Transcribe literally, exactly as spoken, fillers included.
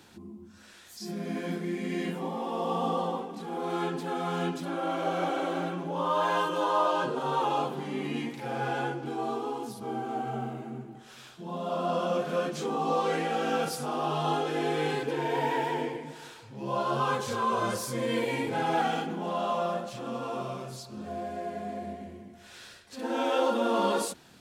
Sing and watch us play. Tell us